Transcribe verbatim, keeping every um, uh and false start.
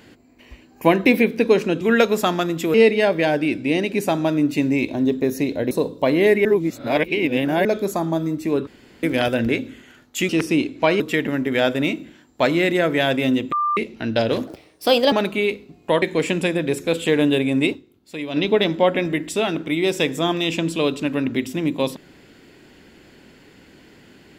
Twenty fifth question గుళ్ళకు సంబంధించి పయేరియా వ్యాధి దేనికి సంబంధించింది అని చెప్పేసి అడిగి సో పయేరియాకు సంబంధించి వచ్చే వ్యాధి అండి. చేసి పై వచ్చేటువంటి వ్యాధిని పయేరియా వ్యాధి అని చెప్పి అంటారు. సో ఇందులో మనకి టోటల్ క్వశ్చన్స్ అయితే డిస్కస్ చేయడం జరిగింది. సో ఇవన్నీ కూడా ఇంపార్టెంట్ బిట్స్ అండ్ ప్రీవియస్ ఎగ్జామినేషన్స్లో వచ్చినటువంటి బిట్స్ని మీకోసం